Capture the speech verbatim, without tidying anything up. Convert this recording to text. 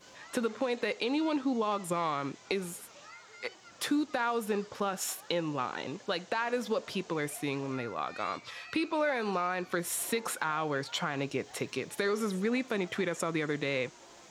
to the point that anyone who logs on is two thousand plus in line. Like, that is what people are seeing when they log on. People are in line for six hours trying to get tickets. There was this really funny tweet I saw the other day